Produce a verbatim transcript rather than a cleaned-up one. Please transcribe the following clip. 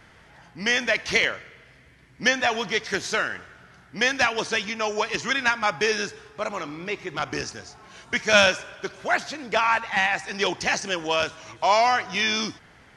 Men that care. Men that will get concerned. Men that will say, you know what, it's really not my business, but I'm going to make it my business. Because the question God asked in the Old Testament was, are you